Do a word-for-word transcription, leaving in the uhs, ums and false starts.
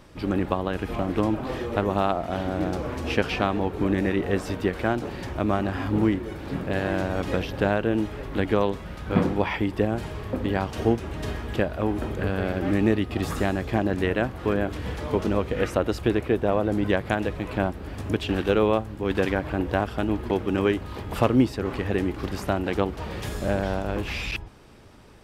جومەنی باڵای ڕیفراندۆم هەروەها شێخ شامۆک و نوێنەری ئێزیدیەکان ئەمانە هەمووی بەشدارن لەگەڵ وەحیدە یاقوب کە ئەو نوێنەری کریسیانەکانە لێرە بۆیە کۆبنەوە کە ئێستا دەست پێ دەکرێت داوا لە میدیاکان دەکەن کە بچنە دەرەوە بۆی دەرگاکان داخەن و کۆبنەوەی فەرمی سەرۆکی هەرێمی کوردستان لەگەڵ